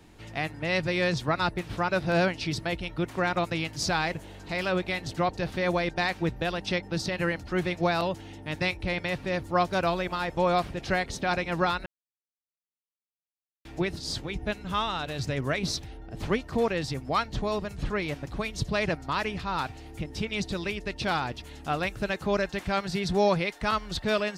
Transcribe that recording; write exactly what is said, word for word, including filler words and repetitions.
And Merveilleur's run up in front of her, and she's making good ground on the inside. Halo again's dropped a fair way back, with Belichick the centre improving well. And then came F F Rocket, Ollie My Boy off the track, starting a run with Sweepin' Hard as they race three quarters in one twelve and three, and the Queen's Plate, A Mighty Heart, continues to lead the charge. A length and a quarter to Cumsy's War. Here comes Curlin's